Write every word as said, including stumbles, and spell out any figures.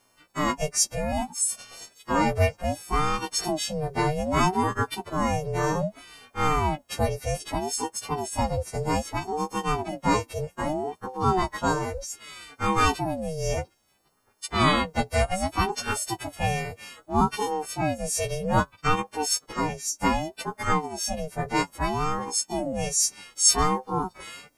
our experience, our witness, our attention evaluator, applicable loan, uh, twenty-fifth, twenty-sixth, twenty-seventh, and life revenue that have been backed in funding from wallet clubs later in the year. Uh, but there was a fantastic affair. Walking through the city, not at a brisk pace, they took over the city for about three hours in this slow walk